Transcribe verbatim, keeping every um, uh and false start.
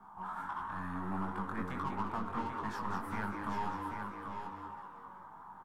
Eh, un momento crítico, por tanto, es un acierto.